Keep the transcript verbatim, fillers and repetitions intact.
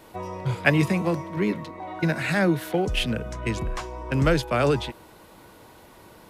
And you think, well, really, you know, how fortunate is that? And most biology